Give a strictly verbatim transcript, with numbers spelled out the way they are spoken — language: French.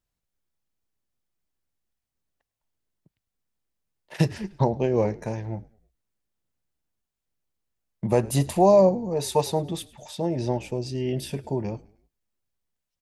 En vrai, ouais, carrément. Bah, dis-toi, ouais, soixante-douze pour cent, ils ont choisi une seule couleur.